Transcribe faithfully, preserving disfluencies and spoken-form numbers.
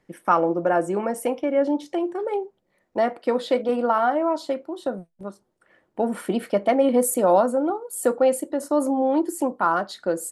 e falam do Brasil, mas sem querer a gente tem também, né? Porque eu cheguei lá, eu achei, puxa, povo frio, fiquei até meio receosa. Nossa, eu conheci pessoas muito simpáticas,